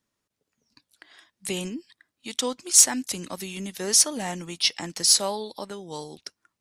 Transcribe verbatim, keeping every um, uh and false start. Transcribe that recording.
Then, you taught me something of a universal language and the soul of the world.